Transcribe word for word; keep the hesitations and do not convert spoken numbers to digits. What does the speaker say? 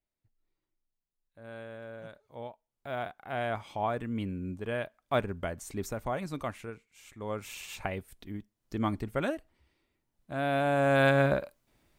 Uh, og uh, uh, har mindre arbeidslivserfaring, som kanskje slår skjevt ut i mange tilfeller. Uh,